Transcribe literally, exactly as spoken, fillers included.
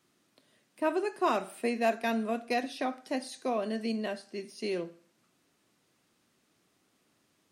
Cafodd y corff ei ddarganfod ger siop Tesco yn y ddinas ddydd Sul.